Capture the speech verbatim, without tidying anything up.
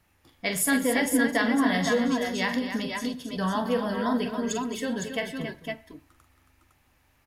Elle s'intéresse notamment à la géométrie arithmétique dans l'environnement des conjectures de Cattaux.